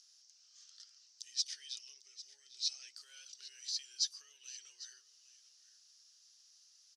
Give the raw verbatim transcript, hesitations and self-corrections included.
These trees a little bit more in this high grass. Maybe I can see this crow laying over here.